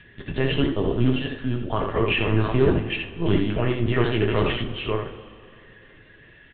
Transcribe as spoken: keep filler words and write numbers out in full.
is potentially elusive on approach showing this field. Will you point and zero see the approach to the store?